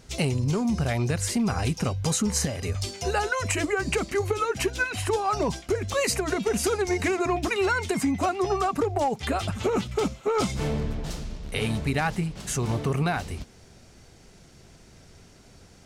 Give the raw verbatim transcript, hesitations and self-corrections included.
E non prendersi mai troppo sul serio. La luce viaggia più veloce del suono, per questo le persone mi credono brillante fin quando non apro bocca. E i pirati sono tornati.